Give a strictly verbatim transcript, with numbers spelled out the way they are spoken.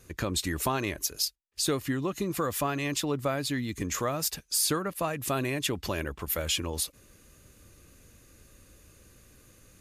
it comes to your finances. So if you're looking for a financial advisor you can trust, Certified Financial Planner Professionals